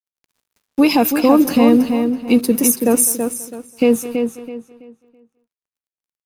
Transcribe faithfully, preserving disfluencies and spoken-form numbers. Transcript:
We have called him in to discuss his